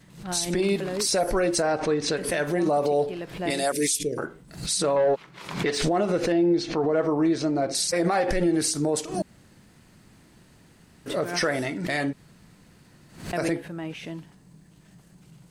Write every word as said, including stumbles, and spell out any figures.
Uh, Speed separates athletes at every level in every sport. So it's one of the things, for whatever reason, that's, in my opinion, is the most of training. And I think information.